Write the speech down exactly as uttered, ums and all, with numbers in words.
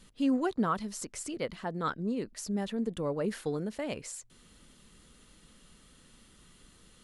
He would not have succeeded had not Mewks met her in the doorway full in the face.